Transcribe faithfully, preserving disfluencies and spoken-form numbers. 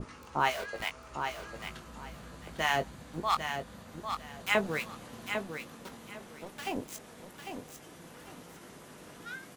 eye-opening, eye-opening, eye-opening. That look, that look, every, every, every things, things.